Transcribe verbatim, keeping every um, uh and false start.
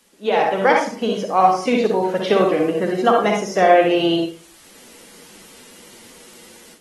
yeah, the recipes are suitable for children because it's not necessarily